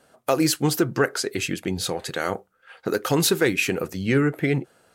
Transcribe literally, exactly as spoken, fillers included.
at least once the Brexit issue has been sorted out, that the conservation of the European